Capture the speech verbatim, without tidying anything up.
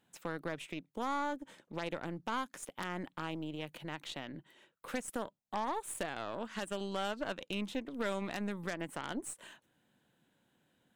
for Grub Street Blog, Writer Unboxed, and iMedia Connection. Crystal also has a love of ancient Rome and the Renaissance.